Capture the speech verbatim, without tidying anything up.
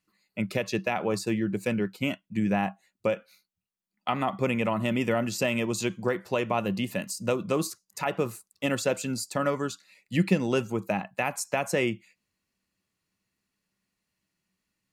and catch it that way so your defender can't do that. But I'm not putting it on him either. I'm just saying it was a great play by the defense. Th- those type of interceptions, turnovers, you can live with that. That's that's a